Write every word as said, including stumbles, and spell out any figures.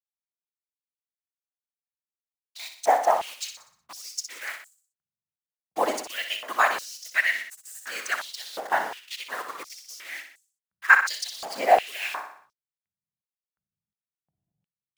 চাচা মরিচ গুলো একটু বাড়িয়ে দিতে পারেন। যে যেমন খান সেরকম হাফ চা চামচ জিরা গুঁড়া,